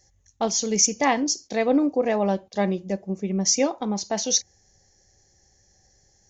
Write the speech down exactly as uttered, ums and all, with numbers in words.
Els sol·licitants reben un correu electrònic de confirmació amb els passos.